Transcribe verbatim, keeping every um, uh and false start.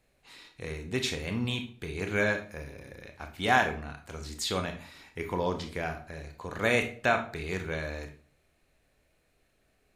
eh, decenni per eh, avviare una transizione ecologica eh, corretta, per eh,